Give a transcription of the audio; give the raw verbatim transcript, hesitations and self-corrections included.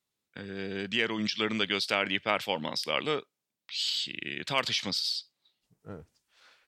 e, diğer oyuncuların da gösterdiği performanslarla e, tartışmasız. Evet.